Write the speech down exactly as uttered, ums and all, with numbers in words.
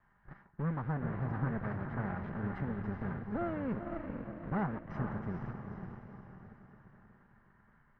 room one hundred has one hundred bags of trash, and the chimney just goes, yay! Wow, it shoots at you.